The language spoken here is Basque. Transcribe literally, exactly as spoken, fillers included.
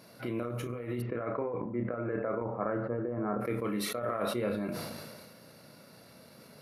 Indautxura iristerako bi taldeetako jarraitzaileen arteko liskarra hasia zen.